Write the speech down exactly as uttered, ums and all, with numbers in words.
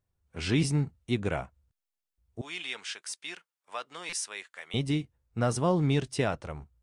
Жизнь – игра. Уильям Шекспир в одной из своих комедий назвал мир театром,